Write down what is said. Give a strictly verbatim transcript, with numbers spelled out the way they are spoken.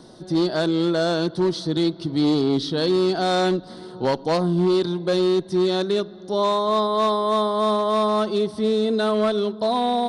ألا تشرك بي شيئا وطهر بيتي للطائفين والقائمين